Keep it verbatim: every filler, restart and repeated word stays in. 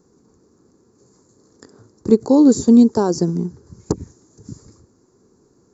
приколы с унитазами